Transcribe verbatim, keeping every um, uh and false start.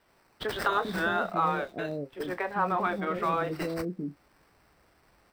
就是当时呃，就是跟他们会，比如说一起。